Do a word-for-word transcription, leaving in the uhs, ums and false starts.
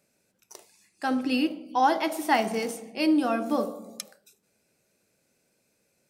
Complete all exercises in your book.